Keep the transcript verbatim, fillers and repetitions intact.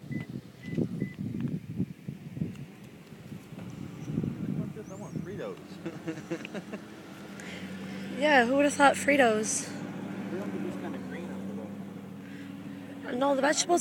I want Fritos. Yeah, who would have thought Fritos? No, the vegetables